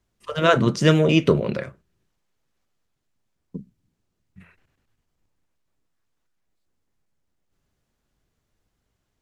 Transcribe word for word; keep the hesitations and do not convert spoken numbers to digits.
それはどっちでもいいと思うんだよ。